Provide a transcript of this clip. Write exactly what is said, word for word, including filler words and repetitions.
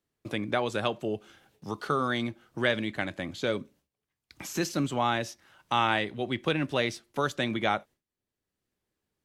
something that was a helpful recurring revenue kind of thing. So systems wise, I what we put in place, first thing we got